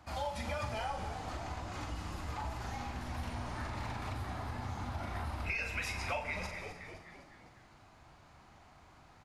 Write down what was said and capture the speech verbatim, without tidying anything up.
Off you go now. Here's Missus Goggins.